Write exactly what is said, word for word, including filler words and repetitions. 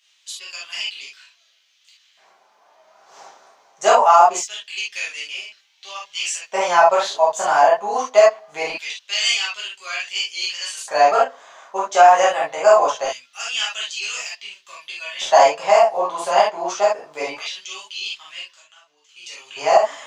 उस पर करना है क्लिक। जब आप इस पर क्लिक कर देंगे तो आप देख सकते हैं यहाँ पर ऑप्शन आ रहा है टू स्टेप वेरिफिकेशन। पहले यहाँ पर रिक्वायर्ड थे एक हजार सब्सक्राइबर और चार हजार घंटे का वॉच टाइम। अब यहाँ पर जीरो एक्टिव कम्युनिटी स्ट्राइक है और दूसरा है टू स्टेप वेरिफिकेशन, जो कि हमें करना बहुत ही जरूरी है।